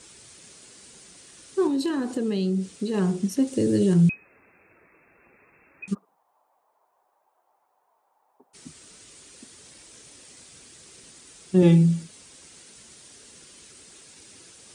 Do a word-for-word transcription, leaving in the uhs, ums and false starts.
Não, já também. Já, com certeza já. É.